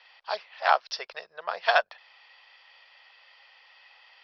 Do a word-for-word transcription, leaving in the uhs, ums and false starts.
I have taken it into my head.